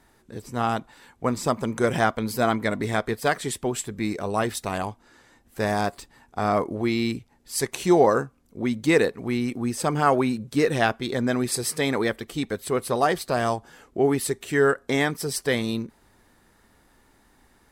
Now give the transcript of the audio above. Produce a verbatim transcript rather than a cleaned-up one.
It's not when something good happens, then I'm going to be happy. It's actually supposed to be a lifestyle that uh, we secure, we get it. We we somehow we get happy, and then we sustain it. We have to keep it. So it's a lifestyle where we secure and sustain.